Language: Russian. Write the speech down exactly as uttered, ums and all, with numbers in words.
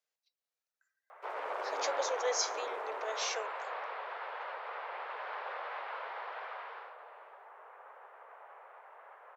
Хочу посмотреть фильм «Непрощенный».